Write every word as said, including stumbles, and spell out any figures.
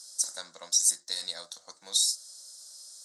خاصة برمسيس الثاني أو تحتمس